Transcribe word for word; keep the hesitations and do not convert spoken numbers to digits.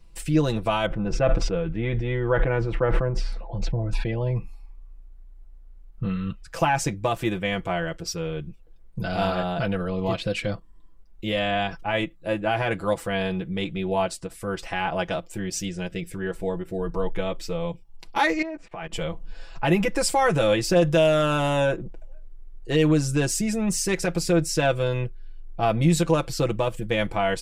feeling vibe from this episode. Do you do you recognize this reference? Once More with Feeling. Hmm. It's classic Buffy the Vampire episode. Uh, uh, I never really watched it, that show. Yeah, I, I I had a girlfriend make me watch the first half, like up through season, I think three or four before we broke up. So I yeah, it's a fine show. I didn't get this far though. He said uh, it was the season six, episode seven, uh, musical episode of Buffy the Vampire.